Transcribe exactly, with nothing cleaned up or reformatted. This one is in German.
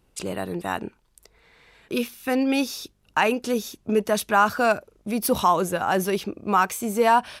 Lehrerin werden. Ich finde mich eigentlich mit der Sprache wie zu Hause. Also ich mag sie sehr.